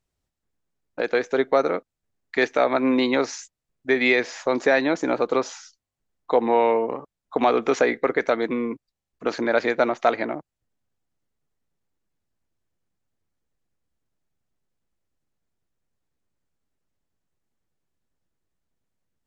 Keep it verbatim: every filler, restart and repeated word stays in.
la de Toy Story cuatro, que estaban niños de diez once años y nosotros como, como adultos ahí porque también nos genera cierta nostalgia, ¿no?